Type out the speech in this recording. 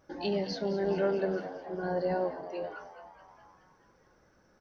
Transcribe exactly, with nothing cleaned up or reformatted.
y asume el rol de madre adoptiva.